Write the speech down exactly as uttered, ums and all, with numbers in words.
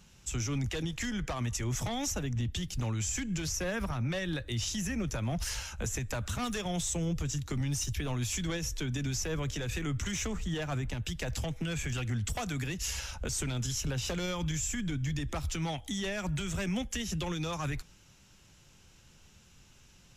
Ce jaune canicule par Météo France avec des pics dans le sud de Sèvres, à Melle et Chizé notamment. C'est à Prin-des-Rançons, petite commune située dans le sud-ouest des Deux-Sèvres, qu'il a fait le plus chaud hier avec un pic à trente-neuf virgule trois degrés. Ce lundi, la chaleur du sud du département hier devrait monter dans le nord avec